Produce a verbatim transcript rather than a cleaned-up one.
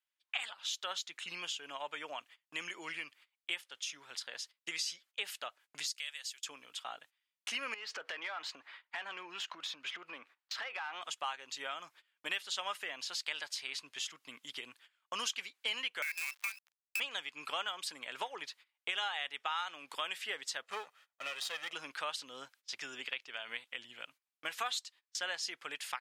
allerstørste klimasynder op af jorden, nemlig olien, efter tyve halvtreds. Det vil sige efter, vi skal være C O to neutrale. Klimaminister Dan Jørgensen, han har nu udskudt sin beslutning tre gange og sparket den til hjørnet. Men efter sommerferien, så skal der tages en beslutning igen. Og nu skal vi endelig gøre det. Mener vi den grønne omstilling alvorligt, eller er det bare nogle grønne fjer, vi tager på, og når det så i virkeligheden koster noget, så gider vi ikke rigtig være med alligevel. Men først, så lad os se på lidt fakta.